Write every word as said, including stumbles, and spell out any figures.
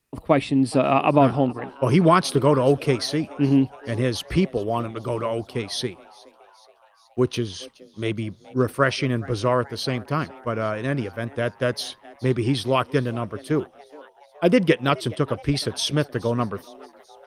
questions uh, about Holmgren. Well, he wants to go to O K C, mm-hmm. and his people want him to go to O K C, which is maybe refreshing and bizarre at the same time. But uh, in any event, that that's maybe he's locked into number two. I did get nuts and took a piece at Smith to go number